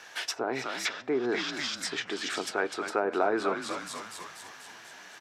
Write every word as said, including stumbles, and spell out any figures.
Sei still, zischte sie von Zeit zu Zeit leise.